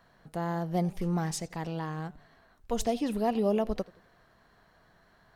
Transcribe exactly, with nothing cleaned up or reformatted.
τα δεν θυμάσαι καλά, πως τα έχεις βγάλει όλα από το